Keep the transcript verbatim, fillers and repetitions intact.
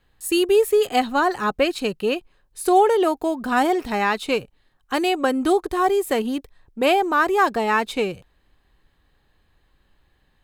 CBC અહેવાલ આપે છે કે સોળ લોકો ઘાયલ થયા છે અને બંદૂકધારી સહિત બે માર્યા ગયા છે.